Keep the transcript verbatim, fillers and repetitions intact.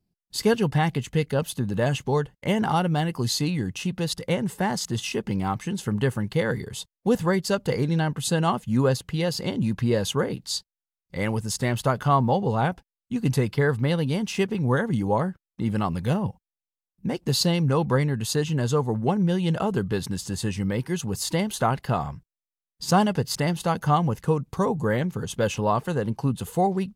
Schedule package pickups through the dashboard and automatically see your cheapest and fastest shipping options from different carriers, with rates up to eighty-nine percent off U S P S and U P S rates. And with the Stamps dot com mobile app, you can take care of mailing and shipping wherever you are, even on the go. Make the same no-brainer decision as over one million other business decision makers with Stamps dot com. Sign up at Stamps dot com with code PROGRAM for a special offer that includes a four-week